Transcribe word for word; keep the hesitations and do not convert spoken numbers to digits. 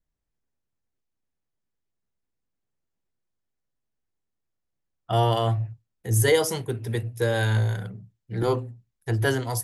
اه اه. ازاي اصلا كنت بت آه، اللي هو تلتزم